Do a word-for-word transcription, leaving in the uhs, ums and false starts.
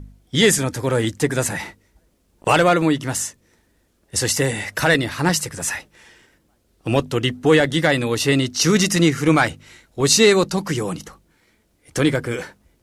イエスのところへ行ってください。我々も行きます。そして彼に話してください。もっと律法や議会の教えに忠実に振る舞い、教えを説くようにと。とにかく